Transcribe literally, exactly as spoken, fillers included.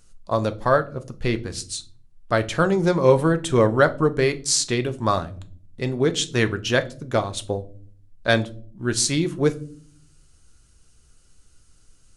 on the part of the papists by turning them over to a reprobate state of mind, in which they reject the gospel and receive with